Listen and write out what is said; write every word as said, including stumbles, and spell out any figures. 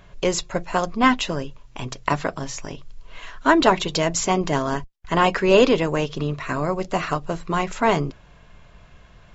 is propelled naturally and effortlessly. I'm Doctor Deb Sandella, and I created Awakening Power with the help of my friend,